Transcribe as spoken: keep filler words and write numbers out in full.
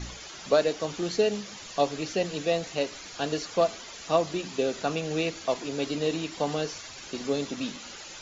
But the confluence of recent events had underscored how big the coming wave of imaginary commerce is going to be.